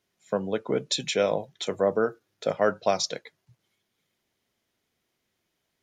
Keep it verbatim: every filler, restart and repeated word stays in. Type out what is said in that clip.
from liquid to gel to rubber to hard plastic.